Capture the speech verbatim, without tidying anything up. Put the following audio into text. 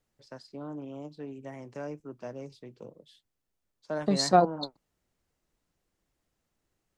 conversación y eso, y la gente va a disfrutar eso y todo eso. O sea, al final es Exacto. como